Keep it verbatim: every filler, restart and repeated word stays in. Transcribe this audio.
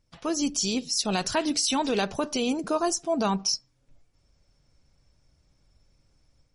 Positive sur la traduction de la protéine correspondante.